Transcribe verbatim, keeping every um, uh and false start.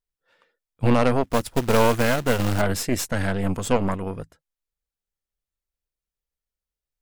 Hon hade hoppats på bra väder den här sista helgen på sommarlovet.